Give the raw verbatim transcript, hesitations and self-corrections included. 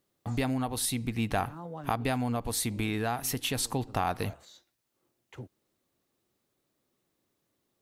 Abbiamo una possibilità, abbiamo una possibilità se ci ascoltate.